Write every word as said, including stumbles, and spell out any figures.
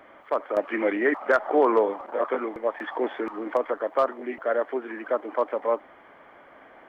Fața primăriei, de acolo apelul va fi scos în fața catargului, care a fost ridicat în fața